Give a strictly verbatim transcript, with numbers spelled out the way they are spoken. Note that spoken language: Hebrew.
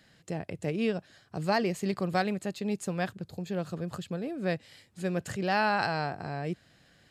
את, את העיר, אבל הסיליקון ואלי מצד שני צומח בתחום של רכבים חשמליים, ו, ומתחילה ה, ה,